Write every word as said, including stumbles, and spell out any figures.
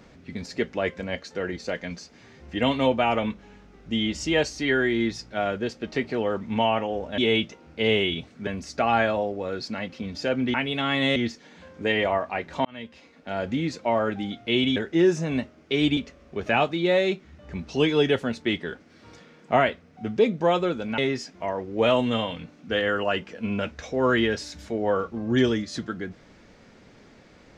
You can skip like the next thirty seconds if you don't know about them. The C S series, uh, this particular model, eight A, then style was nineteen seventy. ninety-nine A's, they are iconic. Uh, these are the eighty. There is an eighty without the A, completely different speaker. All right, the big brother, the A's are well known. They're like notorious for really super good.